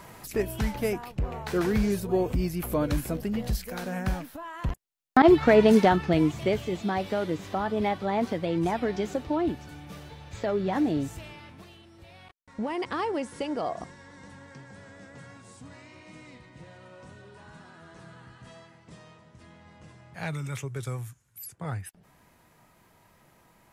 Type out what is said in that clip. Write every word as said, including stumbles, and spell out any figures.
Spit free cake. They're reusable, easy, fun, and something you just gotta have. I'm craving dumplings. This is my go-to spot in Atlanta. They never disappoint. So yummy. When I was single. Add a little bit of spice.